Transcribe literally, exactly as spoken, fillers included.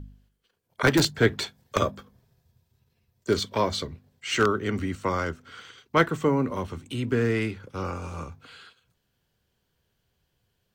I just picked up this awesome Shure M V five microphone off of eBay. Uh,